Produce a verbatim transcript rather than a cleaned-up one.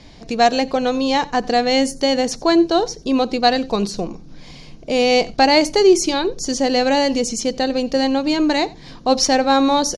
Activar la economía a través de descuentos y motivar el consumo. Eh, para esta edición, se celebra del diecisiete al veinte de noviembre, observamos